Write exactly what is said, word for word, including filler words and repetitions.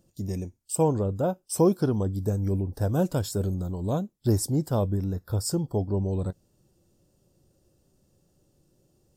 gidelim. Sonra da soykırıma giden yolun temel taşlarından olan resmi tabirle Kasım Pogromu olarak